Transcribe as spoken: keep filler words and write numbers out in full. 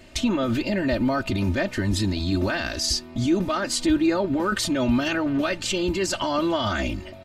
Team of internet marketing veterans in the U S, U-Bot Studio works no matter what changes online.